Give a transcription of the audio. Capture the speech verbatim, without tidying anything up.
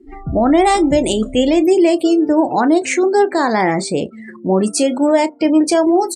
মনে রাখবেন এই তেলে দিলে কিন্তু অনেক সুন্দর কালার আসে। মরিচের গুঁড়ো এক টেবিল চামচ,